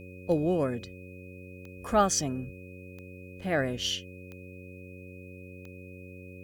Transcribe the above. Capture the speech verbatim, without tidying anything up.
award, crossing, parish.